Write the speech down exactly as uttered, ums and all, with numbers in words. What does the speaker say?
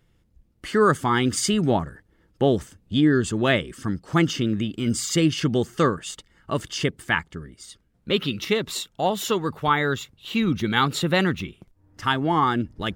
Purifying seawater, both years away from quenching the insatiable thirst of chip factories. Making chips also requires huge amounts of energy. Taiwan, like